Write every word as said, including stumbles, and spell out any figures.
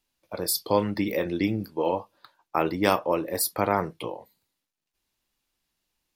Respondi en lingvo alia ol Esperanto.